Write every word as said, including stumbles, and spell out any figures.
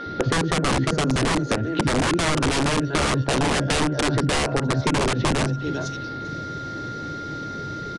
presencia de escenas violentas que llamaban de momento estaría tanto se da por vecinos y vecinas.